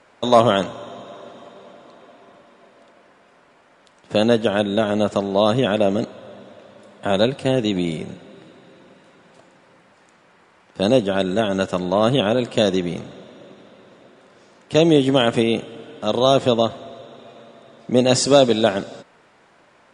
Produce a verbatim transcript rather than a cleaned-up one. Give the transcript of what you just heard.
الله عنه. فنجعل لعنة الله على من؟ على الكاذبين. فنجعل لعنة الله على الكاذبين. كم يجمع في الرافضة من أسباب اللعن؟